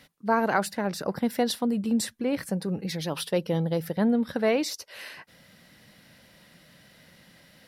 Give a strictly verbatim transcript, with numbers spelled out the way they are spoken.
waren de Australiërs ook geen fans van die dienstplicht. En toen is er zelfs twee keer een referendum geweest.